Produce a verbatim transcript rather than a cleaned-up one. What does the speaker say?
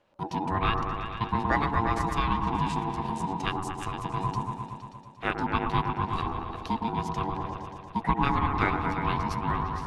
can provide whatever necessary conditions in his intense sensibility. Had he been capable of keeping his temper, he could never have done his greatest works.